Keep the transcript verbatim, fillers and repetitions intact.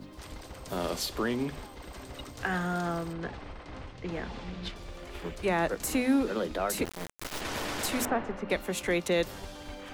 Uh, a spring. Um, yeah. Yeah, two. Really dark. Two, two started to get frustrated.